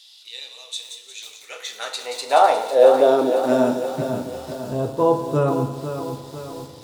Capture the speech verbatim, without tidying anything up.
Yeah, well, I was in the original production, nineteen eighty-nine. And um, uh, uh, Bob. Um,